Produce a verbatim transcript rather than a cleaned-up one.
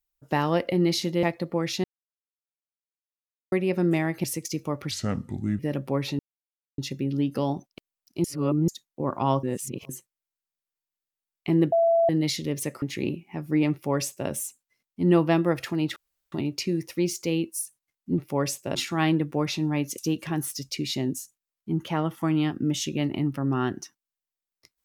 ballot initiative protect abortion. The majority of Americans, sixty-four percent, believe that abortion should be legal in most or all the states. And the initiatives across the country have reinforced this. In November of twenty twenty-two, three states enforced the enshrined abortion rights state constitutions in California, Michigan, and Vermont.